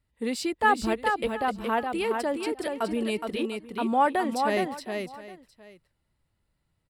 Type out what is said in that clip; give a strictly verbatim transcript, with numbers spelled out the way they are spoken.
ऋषिता भट्ट एकटा भारतीय चलचित्र अभिनेत्री आ मॉडल छथि।